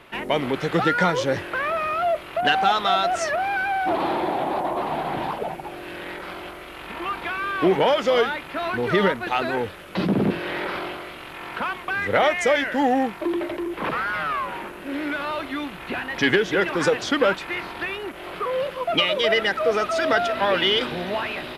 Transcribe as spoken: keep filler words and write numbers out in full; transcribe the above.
On mu tego nie każe. Na pomoc! Uważaj! Mówiłem panu. Wracaj tu! Czy wiesz, jak to zatrzymać? Nie, nie wiem, jak to zatrzymać, Oli.